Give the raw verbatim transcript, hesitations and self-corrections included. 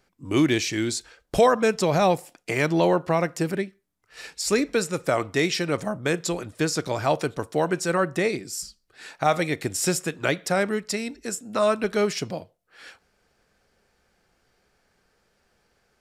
mood issues, poor mental health, and lower productivity? Sleep is the foundation of our mental and physical health and performance in our days. Having a consistent nighttime routine is non-negotiable.